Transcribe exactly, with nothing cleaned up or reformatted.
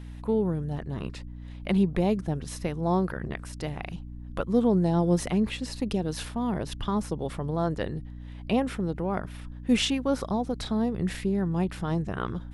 schoolroom that night, and he begged them to stay longer next day. But little Nell was anxious to get as far as possible from London, and from the dwarf, who she was all the time in fear might find them.